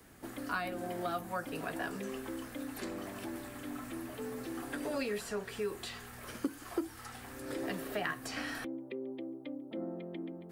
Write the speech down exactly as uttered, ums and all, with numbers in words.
I love working with him. Oh, you're so cute and fat.